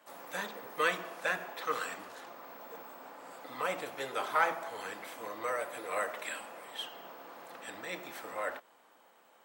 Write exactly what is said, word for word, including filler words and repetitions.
That might, that time might have been the high point for American art galleries, and maybe for art